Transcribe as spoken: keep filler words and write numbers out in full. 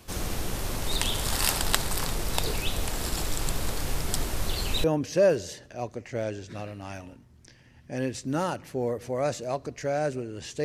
The film says Alcatraz is not an island. And it's not. For, for us, Alcatraz was a state